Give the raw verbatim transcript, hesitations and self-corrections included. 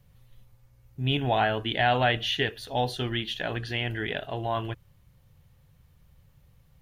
Meanwhile, the Allied ships also reached Alexandria along with